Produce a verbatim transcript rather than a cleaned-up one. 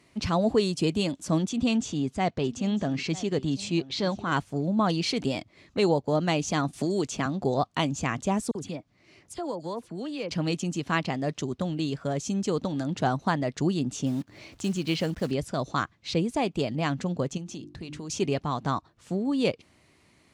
常务会议决定，从今天起，在北京等十七个地区深化服务贸易试点，为我国迈向服务强国按下加速键。在我国服务业成为经济发展的主动力和新旧动能转换的主引擎，经济之声特别策划《谁在点亮中国经济》推出系列报道《服务业》。